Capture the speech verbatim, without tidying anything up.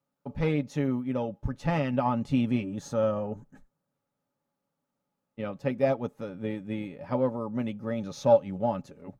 paid to, you know, pretend on T V, so, you know, take that with the, the, the however many grains of salt you want to.